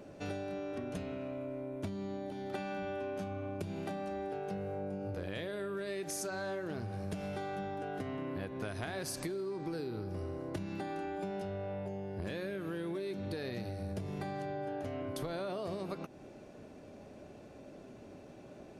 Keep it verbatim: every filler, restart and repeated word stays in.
The air raid siren at the high school blue. Every weekday, twelve o'clock.